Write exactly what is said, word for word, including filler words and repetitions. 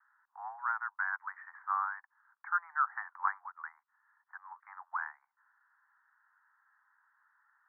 All rather badly, she sighed, turning her head languidly and looking away.